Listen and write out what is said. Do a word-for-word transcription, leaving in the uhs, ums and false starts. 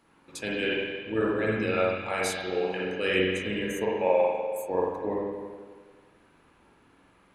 attended Warrinda High School and played junior football for Port